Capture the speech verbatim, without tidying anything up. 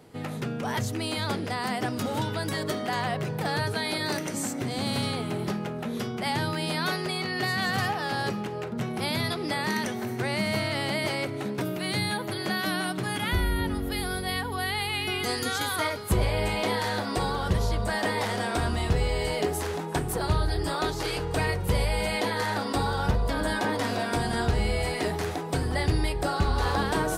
Watch me all night, I move under the light because I understand that we all need love, and I'm not afraid. I feel the love, but I don't feel that way. Then no. She said, te amo, then she put her hand around my waist. I told her no, she cried, te amo. I told her I never run away, but let me go. I